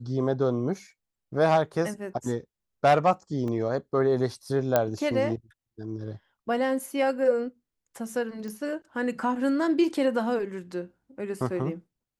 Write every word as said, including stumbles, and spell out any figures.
giyime dönmüş ve herkes Evet. hani berbat giyiniyor. Hep böyle Bir eleştirirlerdi şimdi kere yeni gelenleri. Balenciaga'nın tasarımcısı hani kahrından bir kere daha ölürdü. Öyle Hı hı. söyleyeyim.